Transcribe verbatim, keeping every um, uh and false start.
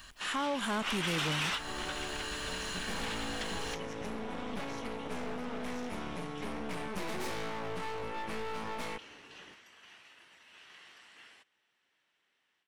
How happy they were.